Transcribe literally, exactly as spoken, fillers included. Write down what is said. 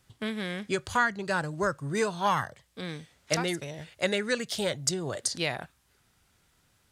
Mm-hmm. Your partner got to work real hard. Mm. And That's they fair. And they really can't do it. Yeah.